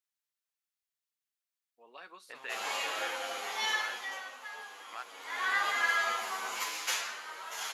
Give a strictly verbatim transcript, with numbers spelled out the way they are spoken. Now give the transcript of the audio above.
والله بُص أنت هو إيه الدنيا طيب؟ معاك معاك